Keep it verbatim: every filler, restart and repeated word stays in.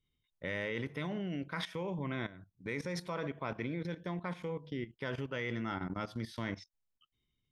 É, ele tem um cachorro, né? Desde a história de quadrinhos, ele tem um cachorro que, que ajuda ele na- nas missões.